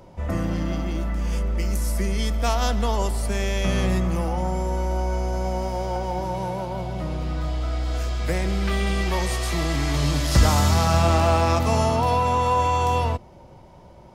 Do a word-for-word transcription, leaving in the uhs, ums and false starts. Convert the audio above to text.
Visítanos, Señor. Venimos humillamos.